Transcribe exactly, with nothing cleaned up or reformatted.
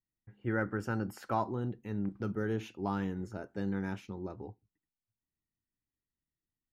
He represented Scotland in the British Lions at the international level.